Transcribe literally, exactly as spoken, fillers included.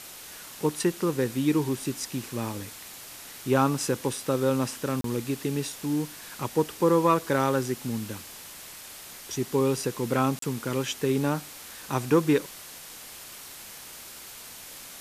ocitl ve víru husitských válek. Jan se postavil na stranu legitimistů a podporoval krále Zikmunda. Připojil se k obráncům Karlštejna a v době